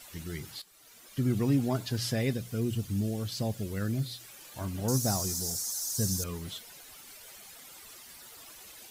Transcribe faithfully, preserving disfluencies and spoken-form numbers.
degrees. Do we really want to say that those with more self-awareness are more valuable than those